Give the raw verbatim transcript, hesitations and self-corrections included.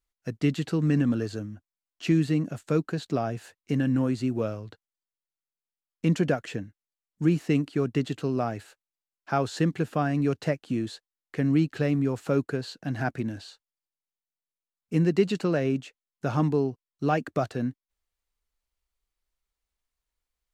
a digital minimalism, choosing a focused life in a noisy world. Introduction. Rethink your digital life. How simplifying your tech use can reclaim your focus and happiness. In the digital age, the humble like button